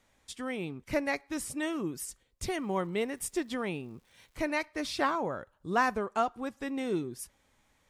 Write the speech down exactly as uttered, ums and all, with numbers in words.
Stream. Connect the snooze. ten more minutes to dream. Connect the shower. Lather up with the news.